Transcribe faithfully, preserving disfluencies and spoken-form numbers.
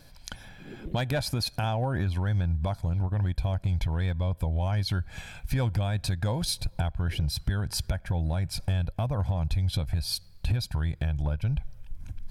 My guest this hour is Raymond Buckland. We're going to be talking to Ray about the Weiser Field Guide to Ghost, Apparition, Spirits, Spectral Lights, and other hauntings of his history and legend.